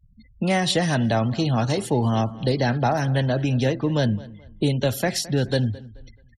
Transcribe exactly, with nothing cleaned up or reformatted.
Nga sẽ hành động khi họ thấy phù hợp để đảm bảo an ninh ở biên giới của mình, Interfax đưa tin.